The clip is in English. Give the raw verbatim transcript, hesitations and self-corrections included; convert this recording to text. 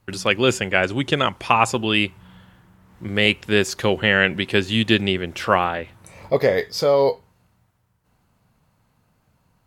We're just like, listen, guys, we cannot possibly make this coherent because you didn't even try. Okay, so